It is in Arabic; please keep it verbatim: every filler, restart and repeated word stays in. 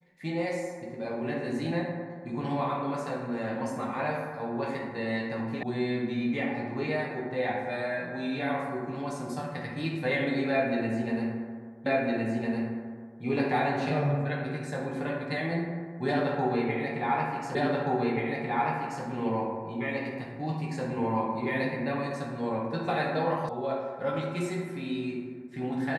في ناس بتبقى ولاد لذينه، يكون هو عنده مثلا مصنع علف او واخد توكيل وبيبيع ادويه وبتاع، ف ويعرف يكون هو سمسار كتاكيت، فيعمل ايه بقى ابن اللذينه ده؟ بقى ابن اللذينه ده يقول لك تعالى نشارك، اه. والفرق بتكسب والفرق بتعمل، وياخدك هو يبيع لك العلف يكسب، ياخدك هو يبيع لك العلف يكسب من وراك، يبيع لك الكتكوت يكسب من وراك، يبيع لك الدواء يكسب من وراك، تطلع الدوره. هو راجل كسب في في مدخلات